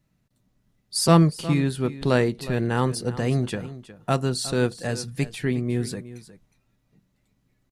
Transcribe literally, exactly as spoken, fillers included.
Some cues were played to announce a danger, others served as victory music.